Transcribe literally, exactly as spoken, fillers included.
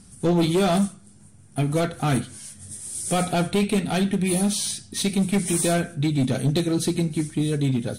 Over here I've got I, but I've taken I to be as secant cube theta d theta, integral secant cube theta d theta.